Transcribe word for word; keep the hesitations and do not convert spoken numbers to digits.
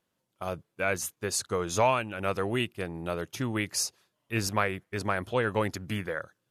uh, as this goes on, another week and another two weeks, is my is my employer going to be there?